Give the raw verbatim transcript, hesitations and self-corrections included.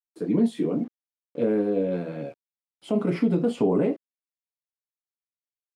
dimensioni, eh, sono cresciute da sole